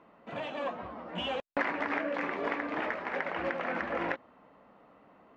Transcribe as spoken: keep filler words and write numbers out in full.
Prego, via.